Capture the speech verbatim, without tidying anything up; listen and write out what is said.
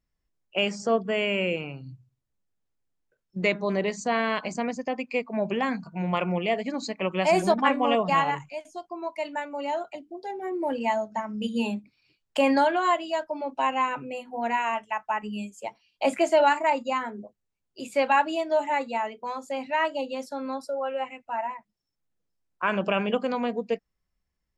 eso de, de poner esa, esa meseta de que como blanca, como marmoleada. Yo no sé qué es lo que le hacen, Eso, un marmoleo raro. marmoleada, eso como que el marmoleado, el punto del marmoleado también, que no lo haría como para mejorar la apariencia, es que se va rayando y se va viendo rayado y cuando se raya y eso no se vuelve a reparar. Ah, no, pero a mí lo que no me gusta